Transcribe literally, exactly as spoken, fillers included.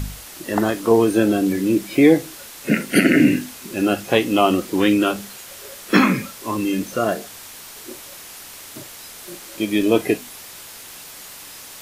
and that goes in underneath here, and that's tightened on with the wing nut on the inside. Give you a look at